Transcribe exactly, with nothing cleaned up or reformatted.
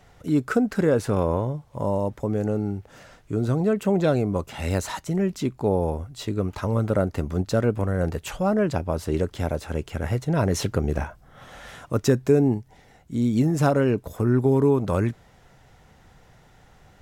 이 큰 틀에서 어, 보면은 윤석열 총장이 뭐 개의 사진을 찍고 지금 당원들한테 문자를 보내는데 초안을 잡아서 이렇게 하라 저렇게 하라 하지는 않았을 겁니다. 어쨌든 이 인사를 골고루 넓